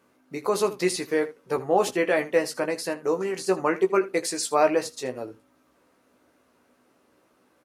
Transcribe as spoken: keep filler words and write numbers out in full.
Because of this effect, the most data-intense connection dominates the multiple access wireless channel.